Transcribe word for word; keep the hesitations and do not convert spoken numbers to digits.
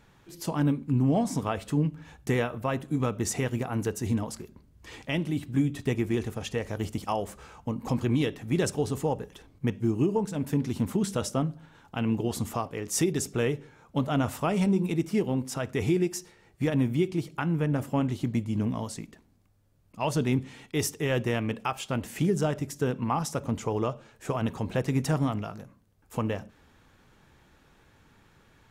zu einem Nuancenreichtum, der weit über bisherige Ansätze hinausgeht. Endlich blüht der gewählte Verstärker richtig auf und komprimiert wie das große Vorbild. Mit berührungsempfindlichen Fußtastern, einem großen Farb-L C-Display und einer freihändigen Editierung zeigt der Helix, wie eine wirklich anwenderfreundliche Bedienung aussieht. Außerdem ist er der mit Abstand vielseitigste Master Controller für eine komplette Gitarrenanlage. Von der